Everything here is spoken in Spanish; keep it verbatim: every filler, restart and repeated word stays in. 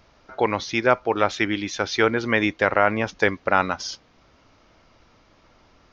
conocida por las civilizaciones mediterráneas tempranas.